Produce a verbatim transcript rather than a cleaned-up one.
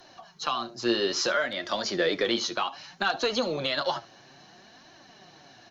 创是十二年同期的一个历史高。那最近五年呢，哇！